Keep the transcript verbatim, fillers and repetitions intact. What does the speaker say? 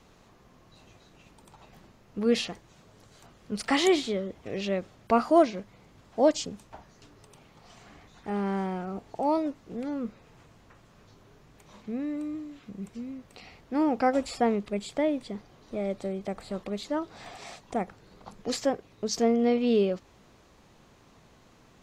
Выше. Ну скажи же, похоже. Очень. А, он, ну... Ну, короче, сами прочитаете. Я это и так все прочитал. Так, уста- установи